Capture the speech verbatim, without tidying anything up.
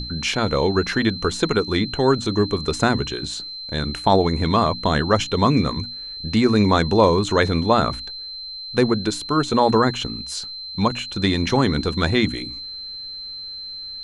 Shadow retreated precipitately towards a group of the savages, and following him up, I rushed among them, dealing my blows right and left. They would disperse in all directions, much to the enjoyment of Mehavi.